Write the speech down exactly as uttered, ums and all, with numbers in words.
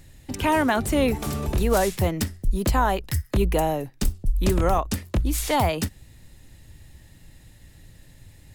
Caramel too. You open, you type, you go. You rock, you stay.